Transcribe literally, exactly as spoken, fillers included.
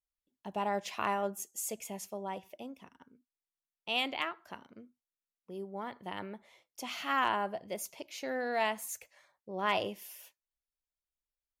about our child's successful life income and outcome. We want them to have this picturesque life